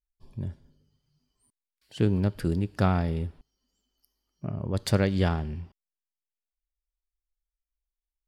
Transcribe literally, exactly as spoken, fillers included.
นะซึ่งนับถือนิกายวัชรยาน